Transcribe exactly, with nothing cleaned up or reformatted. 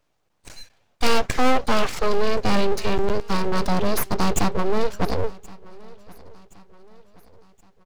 در کار، در خانه، در اینترنت، در مدارس و در جوامع خودمان